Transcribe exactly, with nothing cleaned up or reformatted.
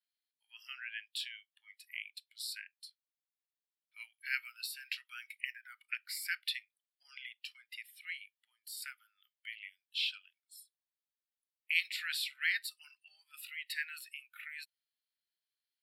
of one hundred two point eight percent. However, the central bank ended up accepting only twenty-three point seven billion shillings. Interest rates on all the three tenors increased